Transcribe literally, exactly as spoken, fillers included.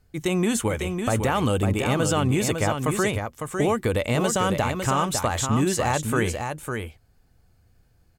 Everything Newsworthy by downloading by the downloading Amazon the Music, Amazon app, for Music app for free. Or go to amazon dot com slash news ad free.